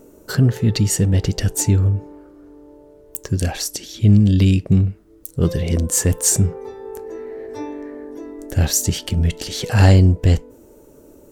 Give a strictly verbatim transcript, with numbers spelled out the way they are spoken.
für diese Meditation. Du darfst dich hinlegen oder hinsetzen, darfst dich gemütlich einbetten